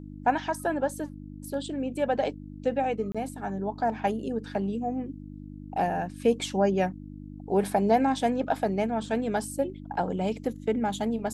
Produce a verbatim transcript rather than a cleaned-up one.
فانا حاسه ان بس السوشيال ميديا بدات تبعد الناس عن الواقع الحقيقي وتخليهم آه فيك شويه. والفنان عشان يبقى فنان وعشان يمثل، او اللي هيكتب فيلم عشان يمثل